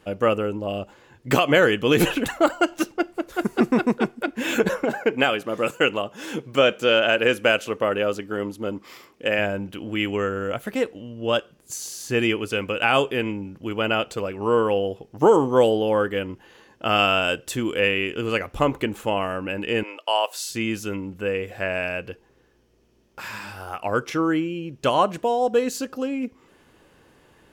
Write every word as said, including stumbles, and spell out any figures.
My brother-in-law got married, believe it or not. Now he's my brother-in-law. But uh, at his bachelor party, I was a groomsman. And we were, I forget what city it was in, but out in, we went out to like rural, rural Oregon uh, to a, it was like a pumpkin farm. And in off-season, they had uh, archery, dodgeball, basically.